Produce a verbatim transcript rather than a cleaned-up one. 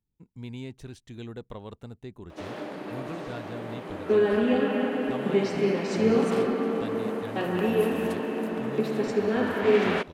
മിനിയേച്ചറിസ്റ്റുകളുടെ പ്രവർത്തനത്തെക്കുറിച്ച് മുഗൾ രാജാവിനെ പരിചയപ്പെടുത്തി.